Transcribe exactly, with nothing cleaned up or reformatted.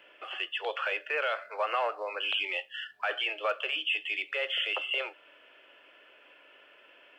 от Хайтера в аналоговом режиме один, два, три, четыре, пять, шесть, семь.